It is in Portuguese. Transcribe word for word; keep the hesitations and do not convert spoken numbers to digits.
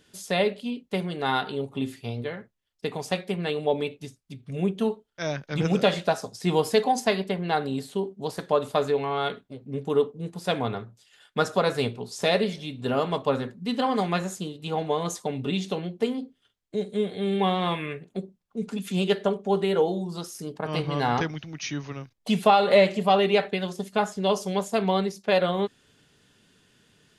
consegue terminar em um cliffhanger. Você consegue terminar em um momento de, de, muito, é, é de muita agitação. Se você consegue terminar nisso, você pode fazer uma, um, por, um por semana. Mas, por exemplo, séries de drama, por exemplo... De drama não, mas assim, de romance como Bridgerton, não tem um, um, uma, um, um cliffhanger tão poderoso assim pra uhum, terminar. Não tem muito motivo, né? Que, vale, é, que valeria a pena você ficar assim, nossa, uma semana esperando